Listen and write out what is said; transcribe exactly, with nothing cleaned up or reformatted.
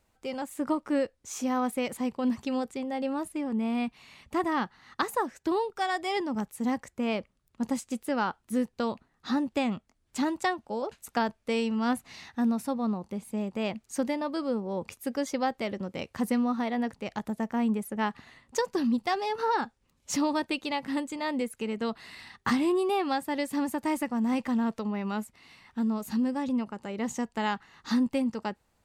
っていうのはすごく幸せ、最高な気持ちになりますよね。ただ朝布団から出るのが辛くて、私実はずっと斑点ちゃんちゃんこを使っています。あの祖母のお手製で袖の部分をきつく縛っているので風も入らなくて暖かいんですが、ちょっと見た目は昭和的な感じなんですけれど、あれにね勝る寒さ対策はないかなと思います。あの寒がりの方いらっしゃったら斑点とか